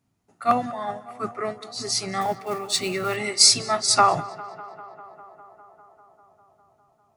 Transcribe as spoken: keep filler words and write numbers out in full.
Cao Mao fue pronto asesinado por los seguidores de Sima Zhao.